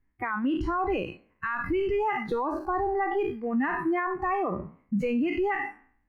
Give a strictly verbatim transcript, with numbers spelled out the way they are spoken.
ᱠᱟᱹᱢᱤ ᱴᱷᱟᱶ ᱨᱮ ᱟᱠᱷᱨᱤᱧ ᱨᱮᱭᱟᱜ ᱡᱚᱥ ᱯᱟᱨᱚᱢ ᱞᱟᱹᱜᱤᱫ ᱵᱳᱱᱟᱥ ᱧᱟᱢ ᱛᱟᱭᱚᱢ ᱡᱮᱜᱮᱫ ᱨᱮᱭᱟᱜ